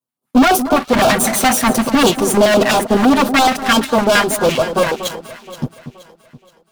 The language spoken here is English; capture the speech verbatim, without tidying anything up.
The most popular and successful technique is known as the modified counterwell landscape approach.